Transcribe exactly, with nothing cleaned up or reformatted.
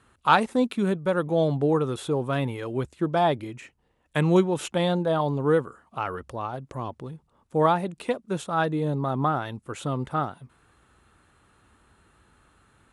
I think you had better go on board of the Sylvania with your baggage, and we will stand down the river, I replied promptly, for I had kept this idea in my mind for some time.